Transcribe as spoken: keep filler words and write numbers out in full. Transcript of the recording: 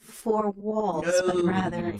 four walls, no. but rather